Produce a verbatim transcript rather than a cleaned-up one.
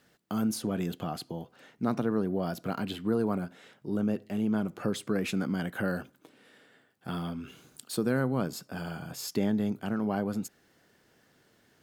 unsweaty as possible. Not that I really was, but I just really want to limit any amount of perspiration that might occur. Um, so there I was, uh, standing. I don't know why I wasn't